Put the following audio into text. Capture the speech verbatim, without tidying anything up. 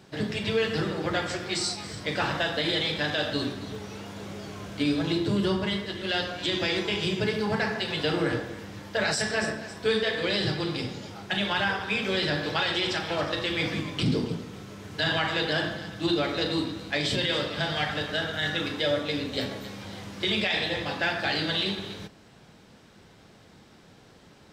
तू किती वेळ धरून उभं टाकू शकतेस? एका हातात दही आणि एका हातात दूध. ती म्हणली तू जोपर्यंत तुला जे पाहिजे ते घेईपर्यंत उभं टाकते मी जरूर आहे. तर असं कर, तू एकदा डोळे झाकून घे आणि मला मी डोळे झाकतो, मला जे चांगलं वाटतं ते मी घेतो. धन वाटलं धन, दूध वाटलं दूध, ऐश्वर्य धन वाटलं धन, नाहीतर विद्या वाटली विद्या. तिने काय केलं? माता काळी म्हणली